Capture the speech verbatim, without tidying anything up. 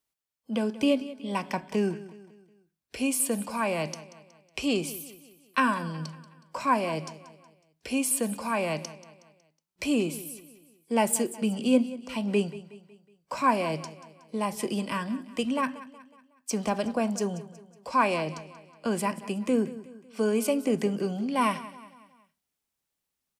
Đầu tiên là cặp từ peace and quiet, peace and quiet, peace and quiet. Peace là sự bình yên, thanh bình. Quiet là sự yên ắng, tĩnh lặng. Chúng ta vẫn quen dùng quiet ở dạng tính từ với danh từ tương ứng là